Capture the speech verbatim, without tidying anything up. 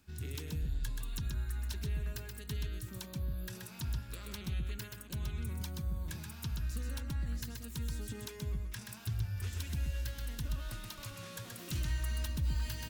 Yeah. Together like the day before. Got me making it one more. Since our bodies start to feel so true. Wish we could have done it more. Yeah,